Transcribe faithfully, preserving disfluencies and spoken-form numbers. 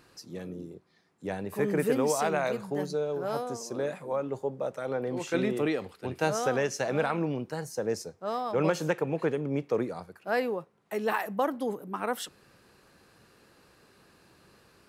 يعني يعني فكره اللي هو قلع الخوذه وحط السلاح وقال له خد بقى تعالى نمشي. هو كان ليه طريقه مختلفه منتهى السلاسه. امير عامله منتهى السلاسه. لو المشهد ده كان ممكن يتعمل مية طريقه على فكره. ايوه برضه ما اعرفش